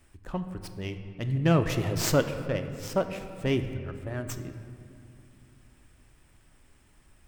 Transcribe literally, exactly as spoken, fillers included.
It comforts me, and you know she has such faith, such faith in her fancies.